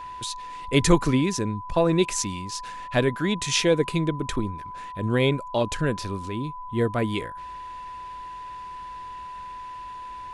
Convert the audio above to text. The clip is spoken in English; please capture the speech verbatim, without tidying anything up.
Eteocles and Polynices had agreed to share the kingdom between them and reign alternatively year by year.